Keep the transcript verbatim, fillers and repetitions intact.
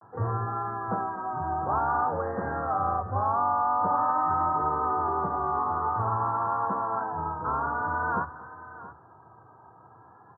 while we're apart.